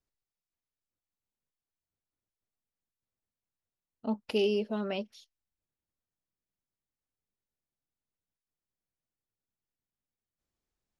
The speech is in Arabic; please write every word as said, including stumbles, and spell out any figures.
اوكي فهماكي.